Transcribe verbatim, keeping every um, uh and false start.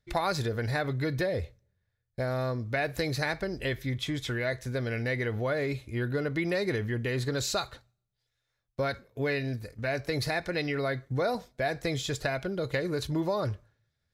positive and have a good day. Um, bad things happen. If you choose to react to them in a negative way, you're going to be negative. Your day's going to suck. But when bad things happen and you're like, well, bad things just happened. Okay, let's move on.